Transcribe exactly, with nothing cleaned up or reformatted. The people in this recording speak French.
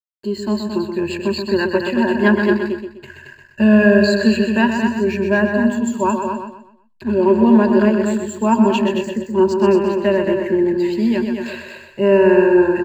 Essence, donc euh, je pense que la voiture a bien pris. Euh, ce que je vais faire, c'est que je vais attendre ce soir. Euh, revoir ma Greg ce soir. Moi, je vais rester pour l'instant à l'hôpital avec une autre fille. Euh,